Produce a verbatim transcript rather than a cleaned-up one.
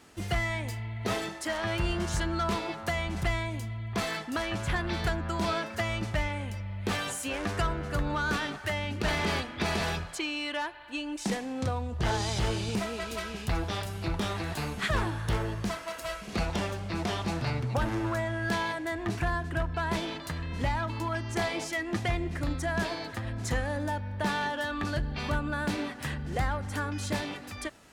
เธอยิงฉันลงแป้งแป้งไม่ทันตั้งตัวแป้งแป้งเสียงก้องกังวานแป้งแป้งที่รักยิงฉันลงไปวันเวลานั้นพรากเราไปแล้วหัวใจฉันเป็นของเธอเธอหลับตารำลึกความหลังแล้วถามฉัน